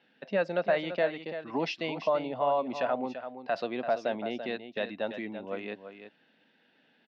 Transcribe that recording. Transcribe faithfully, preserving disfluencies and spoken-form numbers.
از اینا تهیه کرده که رشد این کانی‌ها میشه همون تصاویر پس زمینه‌ای که جدیداً توی میوه‌های